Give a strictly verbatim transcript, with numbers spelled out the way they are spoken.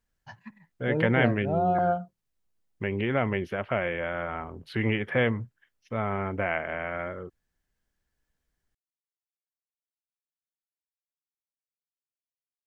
Thế Đôi cái lúc này là nó mình mình nghĩ là mình sẽ phải à, suy nghĩ thêm à, để